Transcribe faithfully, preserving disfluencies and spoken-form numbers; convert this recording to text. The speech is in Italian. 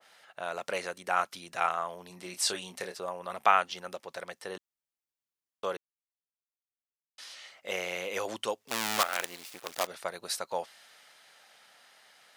eh, la presa di dati da un indirizzo internet, da una pagina, da poter mettere e, e ho avuto un mare di difficoltà per fare questa cosa.